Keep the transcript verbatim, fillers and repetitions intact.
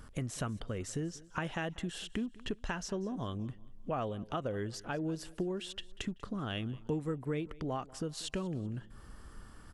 In some places, I had to stoop to pass along, while in others I was forced to climb over great blocks of stone.